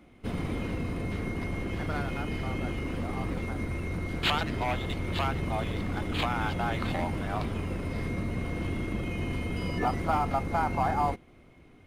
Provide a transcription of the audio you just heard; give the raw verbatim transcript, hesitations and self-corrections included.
ไม่เป็นไรหรอกครับรอแบบเดี๋ยวเอาเดี๋ยวพันฟาดคออยู่ดิฟาดคออยู่ดิฟาได้ของแล้วรับทราบรับทราบขอให้เอา